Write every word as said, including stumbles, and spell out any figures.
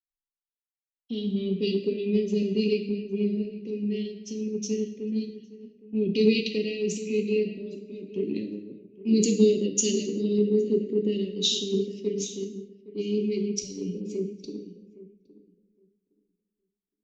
हुँ, हुँ, बिल्कुल, मैं जल्दी लिख लूँगी। तुमने अच्छा मुझे इतना मोटिवेट करा उसके लिए बहुत-बहुत धन्यवाद। मुझे बहुत अच्छा लगा और मैं खुद को तराश रही हूँ फिर से। यही मेरी चाह है सबकी।